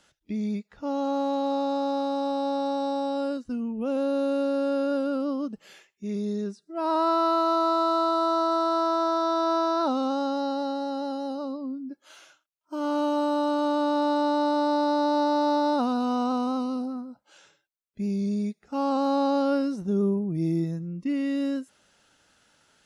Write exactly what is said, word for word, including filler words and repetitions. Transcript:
because the world is round. Ah, because the wind is